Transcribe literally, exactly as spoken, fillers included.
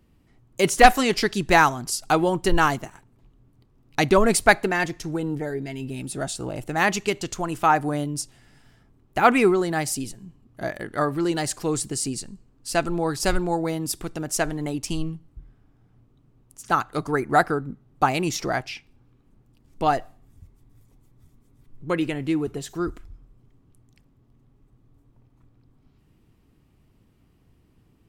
It's definitely a tricky balance. I won't deny that. I don't expect the Magic to win very many games the rest of the way. If the Magic get to twenty-five wins, that would be a really nice season, or a really nice close to the season. Seven more, seven more wins, put them at seven and eighteen. It's not a great record by any stretch, but what are you going to do with this group?